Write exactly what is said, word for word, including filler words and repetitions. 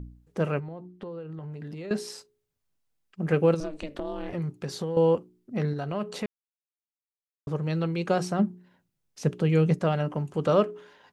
terremoto del dos mil diez. Recuerdo que todo empezó en la noche, durmiendo en mi casa, excepto yo que estaba en el computador.